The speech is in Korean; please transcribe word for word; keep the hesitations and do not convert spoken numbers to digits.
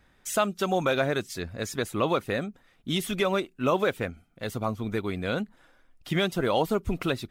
삼 점 오 메가헤르츠 에스비에스 러브 에프엠, 이수경의 러브 에프엠에서 방송되고 있는 김현철의 어설픈 클래식